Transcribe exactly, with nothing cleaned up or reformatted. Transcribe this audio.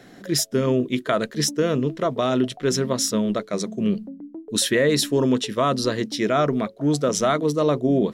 cristão e cada cristã no trabalho de preservação da casa comum. Os fiéis foram motivados a retirar uma cruz das águas da lagoa